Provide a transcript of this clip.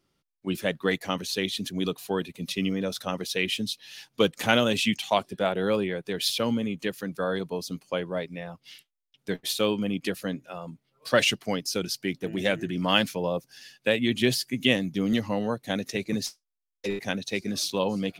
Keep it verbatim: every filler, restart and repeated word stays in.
We've had great conversations, and we look forward to continuing those conversations. But kind of as you talked about earlier, there's so many different variables in play right now. There's so many different um, pressure points, so to speak, that we have to be mindful of, that you're just, again, doing your homework, kind of taking this, kind of taking it slow and making